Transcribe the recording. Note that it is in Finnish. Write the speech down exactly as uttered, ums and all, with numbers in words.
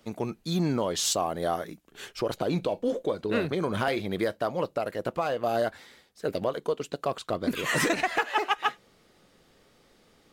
niin kuin innoissaan ja suorastaan intoa puhkuen tulee mm. minun häihini viettää mulle tärkeitä päivää ja sieltä valikoitu sitten kaksi kaveria.